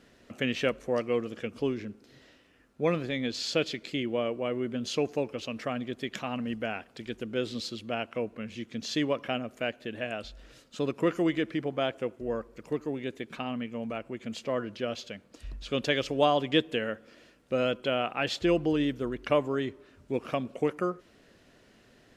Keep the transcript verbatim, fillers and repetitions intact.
finish up before I go to the conclusion. One of the things is such a key why, why we've been so focused on trying to get the economy back, to get the businesses back open, as you can see what kind of effect it has. So the quicker we get people back to work, the quicker we get the economy going back, we can start adjusting. It's going to take us a while to get there, but uh, I still believe the recovery will come quicker